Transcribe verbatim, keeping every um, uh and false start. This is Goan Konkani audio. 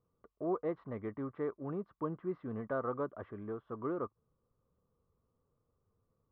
ओ एच नेगेटिव्हचे उणींच पंचवीस युनिटां रगत आशिल्ल्यो सगळ्यो रक्त